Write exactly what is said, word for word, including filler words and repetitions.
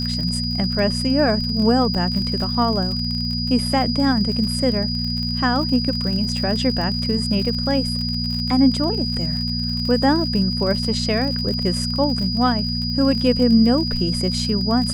instructions and pressed the earth well back into the hollow. He sat down to consider how he could bring his treasure back to his native place and enjoy it there, without being forced to share it with his scolding wife, who would give him no peace if she once